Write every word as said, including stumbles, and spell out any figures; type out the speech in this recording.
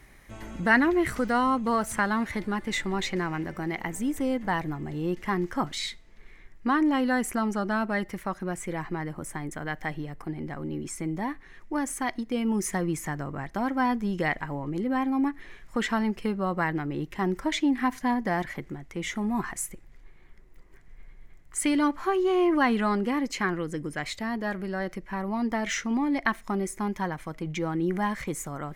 به نام خدا، با سلام خدمت شما شنوندگان عزیز برنامه کنکاش. من لیلا اسلامزاده با اتفاق بصیر احمد حسین زاده تهیه کننده و نویسنده و از سعید موسوی صدا بردار و دیگر عوامل برنامه خوشحالیم که با برنامه کنکاش این هفته در خدمت شما هستیم. سیلاب‌های ویرانگر چند روز گذشته در ولایت پروان در شمال افغانستان تلفات جانی و خسارات